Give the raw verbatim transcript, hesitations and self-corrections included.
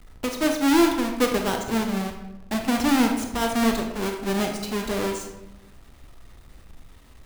It was removed in thither that evening, and continued spasmodically for the next two days.